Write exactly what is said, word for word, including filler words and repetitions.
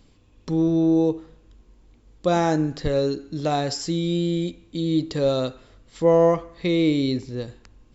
Bull plant the seed for his